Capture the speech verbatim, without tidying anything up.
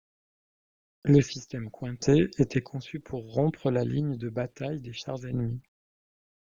Le système Cointet était conçu pour rompre la ligne de bataille des chars ennemis.